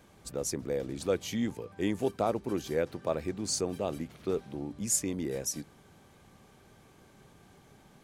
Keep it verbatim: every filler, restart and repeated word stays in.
da Assembleia Legislativa em votar o projeto para redução da alíquota do I C M S